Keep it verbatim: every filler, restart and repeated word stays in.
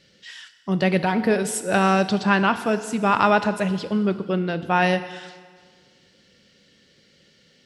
Und der Gedanke ist äh, total nachvollziehbar, aber tatsächlich unbegründet, weil